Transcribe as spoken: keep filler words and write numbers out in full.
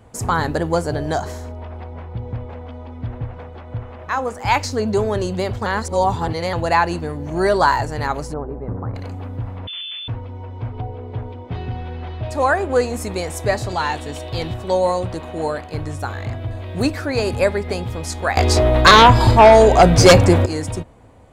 was fine, but it wasn't enough. I was actually doing event plans for one hundred and without even realizing I was doing event planning. Tori Williams Events specializes in floral decor and design. We create everything from scratch. Our whole objective is to